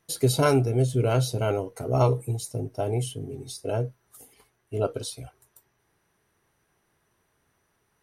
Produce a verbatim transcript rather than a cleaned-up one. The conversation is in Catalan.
Els que s'han de mesurar seran el cabal instantani subministrat i la pressió.